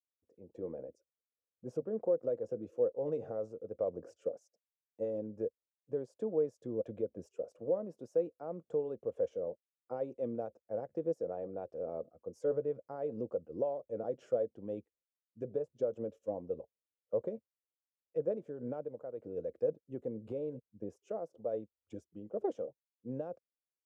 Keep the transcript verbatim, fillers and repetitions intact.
in two minutes. The Supreme Court, like I said before, only has the public's trust. And there's two ways to, to get this trust. One is to say, I'm totally professional. I am not an activist and I am not a, a conservative. I look at the law and I try to make the best judgment from the law. Okay? And then if you're not democratically elected, you can gain this trust by just being professional, not